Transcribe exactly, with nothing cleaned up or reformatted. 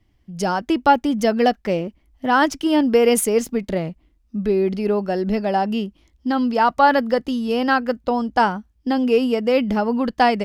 ಜಾತಿಪಾತಿ ಜಗ್ಳಕ್ಕೆ ರಾಜಕೀಯನ್ ಬೇರೆ ಸೇರ್ಸ್‌ಬಿಟ್ರೆ ಬೇಡ್ದಿರೋ ಗಲಭೆಗಳಾಗಿ ನಮ್ ವ್ಯಾಪಾರದ್ ಗತಿ ಏನಾಗತ್ತೋಂತ ನಂಗೆ ಎದೆ ಢವಗುಡ್ತಾ ಇದೆ.